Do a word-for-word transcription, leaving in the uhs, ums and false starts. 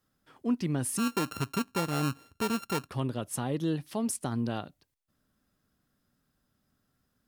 Und die massive Kritik daran berichtet Konrad Seidel vom Standard.